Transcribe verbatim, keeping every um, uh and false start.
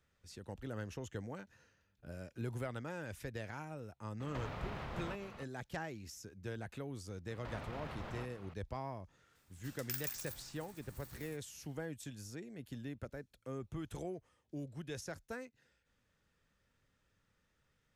s'il a compris la même chose que moi, euh, le gouvernement fédéral en a un peu plein la caisse de la clause dérogatoire qui était au départ vue comme une exception, qui n'était pas très souvent utilisée, mais qui l'est peut-être un peu trop au goût de certains.